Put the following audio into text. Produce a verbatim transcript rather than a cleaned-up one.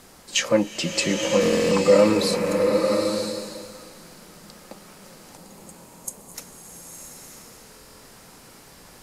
twenty-two point one grams.